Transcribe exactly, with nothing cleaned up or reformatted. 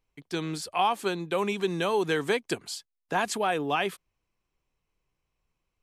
Victims often don't even know they're victims. That's why life